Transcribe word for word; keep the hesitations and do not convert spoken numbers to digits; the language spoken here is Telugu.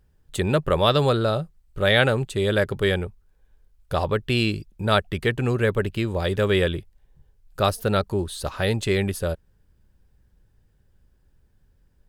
చిన్న ప్రమాదం వల్ల ప్రయాణం చెయ్యలేకపోయాను, కాబట్టి నా టికెట్టును రేపటికి వాయిదా వేయాలి. కాస్త నాకు సహాయం చెయ్యండి సార్.